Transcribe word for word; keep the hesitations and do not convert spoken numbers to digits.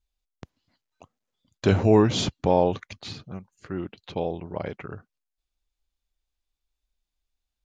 The horse balked and threw the tall rider.